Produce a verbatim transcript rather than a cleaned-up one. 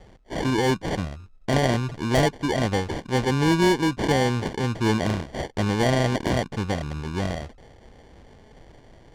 C H C, and, like the others, was immediately changed into an ace and ran after them in the yard.